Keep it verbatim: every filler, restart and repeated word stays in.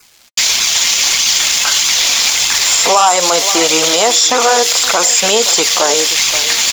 слаймы перемешивают с косметикой.